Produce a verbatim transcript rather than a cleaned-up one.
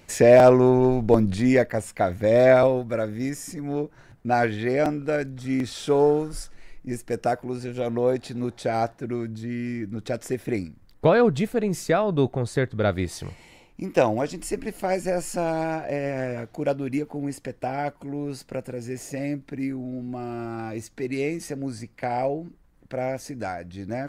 Marcelo, bom dia, Cascavel, bravíssimo, na agenda de shows e espetáculos hoje à noite no Teatro de, no Teatro Sefrim. Qual é o diferencial do Concerto Bravíssimo? Então, a gente sempre faz essa é, curadoria com espetáculos para trazer sempre uma experiência musical para a cidade, né?